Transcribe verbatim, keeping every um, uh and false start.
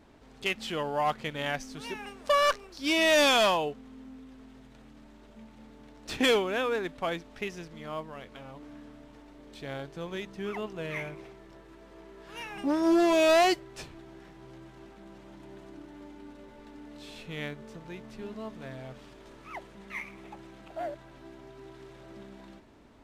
Get your rockin' ass to sleep. Fuck you! Dude, that really pisses me off right now. Gently to the left. What? Gently to the left.